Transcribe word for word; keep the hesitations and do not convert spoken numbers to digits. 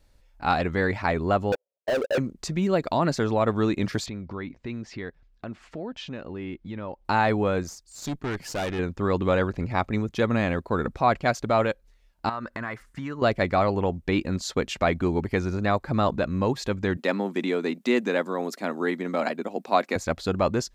uh, at a very high level. And, and to be like honest, there's a lot of really interesting, great things here. Unfortunately, you know, I was super excited and thrilled about everything happening with Gemini, and I recorded a podcast about it. Um, and I feel like I got a little bait and switched by Google, because it has now come out that most of their demo video they did that everyone was kind of raving about, I did a whole podcast episode about this,